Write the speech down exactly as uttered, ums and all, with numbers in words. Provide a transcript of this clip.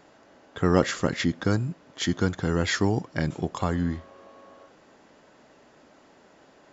Karaage Fried Chicken Chicken Casserole and Okayu